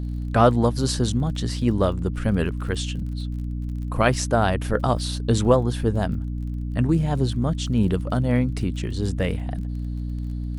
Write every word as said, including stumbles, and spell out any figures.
God loves us as much as he loved the primitive Christians. Christ died for us as well as for them, and we have as much need of unerring teachers as they had.